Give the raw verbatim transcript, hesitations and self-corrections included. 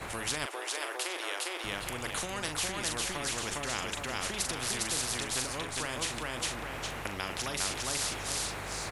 For example, for example Arcadia, Arcadia, when the corn and trees were parched with drought, with drought, the priest of Zeus, an oak branch, branch, and Mount Lycaeus.